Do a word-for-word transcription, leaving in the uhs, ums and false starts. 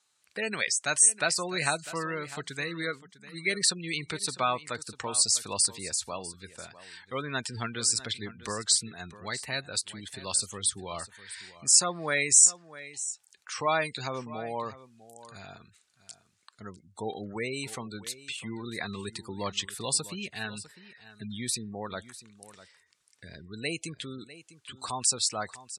But anyways, that's anyways, that's all we had for uh, for today. We are we're getting some new inputs about like the process philosophy as well, with uh, early nineteen hundreds, especially Bergson and Whitehead as two philosophers who are in some ways trying to have a more um, kind of go away from the purely analytical logic philosophy and and using more like uh, relating to to concepts like